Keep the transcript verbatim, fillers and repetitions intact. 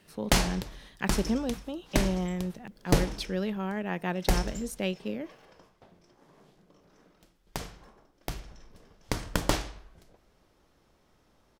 full time. I took him with me, and I worked really hard. I got a job at his daycare.